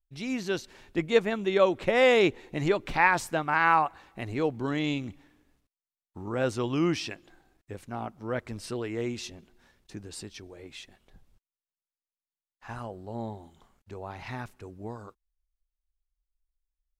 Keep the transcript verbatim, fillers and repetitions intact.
Jesus to give him the okay, and he'll cast them out, and he'll bring resolution, if not reconciliation, to the situation. How long do I have to work